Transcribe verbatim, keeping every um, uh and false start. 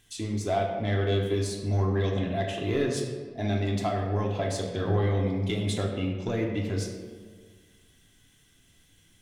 assumes that narrative is more real than it actually is, and then the entire world hikes up their oil, and games start being played because